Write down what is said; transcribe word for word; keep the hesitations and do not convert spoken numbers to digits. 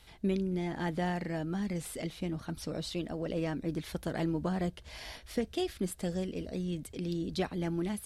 من آذار مارس ألفين وخمسة وعشرين أول أيام عيد الفطر المبارك، فكيف نستغل العيد لجعله مناسب